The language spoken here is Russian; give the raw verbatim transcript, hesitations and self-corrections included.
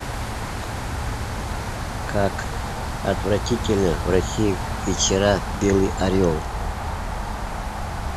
Как отвратительно в России вечера Белый орел.